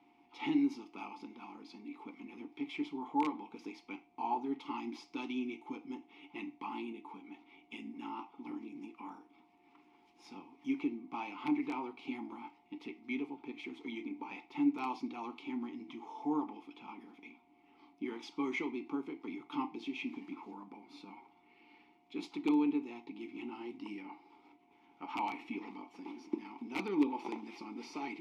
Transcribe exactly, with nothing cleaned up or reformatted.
tens of thousand dollars in equipment. And their pictures were horrible because they spent all their time studying equipment and buying equipment and not learning the art. So you can buy a one hundred dollar camera and take beautiful pictures, or you can buy a ten thousand dollar camera and do horrible photography. Your exposure will be perfect, but your composition could be horrible. So just to go into that to give you an idea of how I feel about things. Now, another little thing that's on the side